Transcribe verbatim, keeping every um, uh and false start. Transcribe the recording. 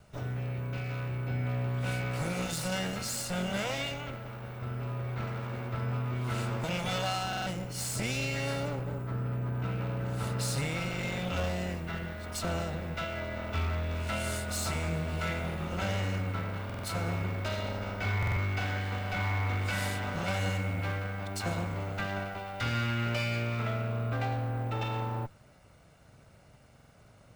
Who's listening? When will I see you? See you later. See you later. Later.